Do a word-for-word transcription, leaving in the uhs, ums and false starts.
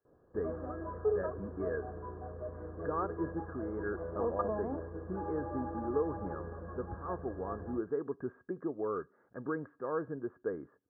States that he is. God is the creator of all things. He is the Elohim, the powerful one who is able to speak a word and bring stars into space,